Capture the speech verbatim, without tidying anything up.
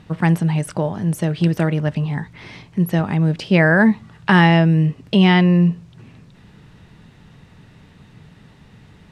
We're friends in high school, and so he was already living here. And so I moved here, um, and